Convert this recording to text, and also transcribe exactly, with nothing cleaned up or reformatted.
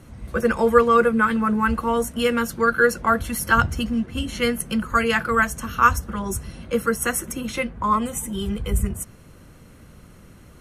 With an overload of nine one one calls, E M S workers are to stop taking patients in cardiac arrest to hospitals if resuscitation on the scene isn't